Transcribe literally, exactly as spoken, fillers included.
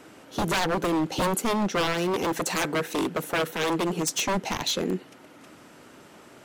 He dabbled in painting, drawing, and photography before finding his true passion.